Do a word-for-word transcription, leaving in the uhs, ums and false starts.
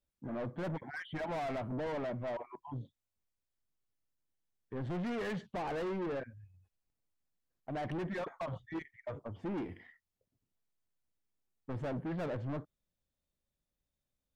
ما انا قلت لك ما فيهاش يابا ولا خضار ولا ولا رز. يا سوزي قشطة علي. انا اكلتي يا اسطى فسيخ يا اسطى فسيخ. ما سالتنيش على الاسماك.